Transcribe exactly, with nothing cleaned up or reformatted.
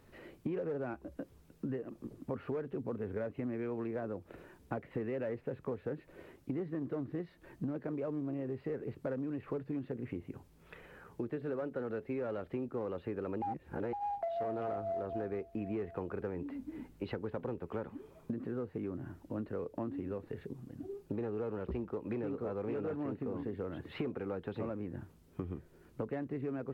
Y la verdad, de, por suerte o por desgracia, me veo obligado a acceder a estas cosas, y desde entonces no he cambiado mi manera de ser. Es para mí un esfuerzo y un sacrificio. Usted se levanta, nos decía, a las cinco o a las seis de la mañana. Ana, son a las nueve y diez concretamente. Y se acuesta pronto, claro. Entre doce y una, o entre once y doce, según. Viene a durar unas cinco, viene cinco, a dormir unas cinco o seis horas. Siempre lo ha hecho así. Toda la vida. Uh-huh. Lo que antes yo me acostumbraba